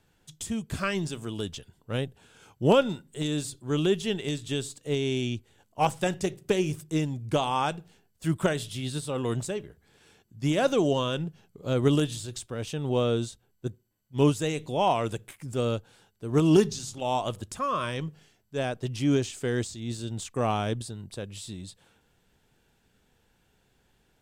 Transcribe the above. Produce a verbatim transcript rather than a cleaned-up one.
two kinds of religion, right? One is religion is just a authentic faith in God through Christ Jesus, our Lord and Savior. The other one, uh, religious expression, was the Mosaic law, or the the the religious law of the time that the Jewish Pharisees and scribes and Sadducees